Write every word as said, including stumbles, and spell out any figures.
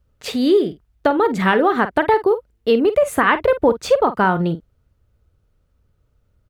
ଛି! ତମ ଝାଳୁଆ ହାତଟାକୁ ଏମିତି ସାର୍ଟରେ ପୋଛି ପକାଅନି ।